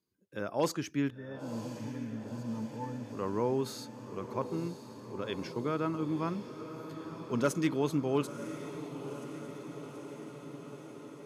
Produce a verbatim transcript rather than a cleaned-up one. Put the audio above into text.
äh, ausgespielt werden. Oder Rose oder Cotton oder eben Sugar dann irgendwann. Und das sind die großen Bowls.